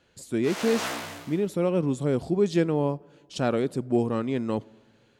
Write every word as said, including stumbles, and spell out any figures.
بیست و یکش میریم سراغ روزهای خوب جنوا، شرایط بحرانی ناپولی